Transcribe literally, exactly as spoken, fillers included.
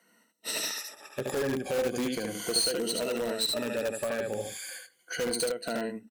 According to Paul the Deacon, the site was otherwise unidentifiable. Transductine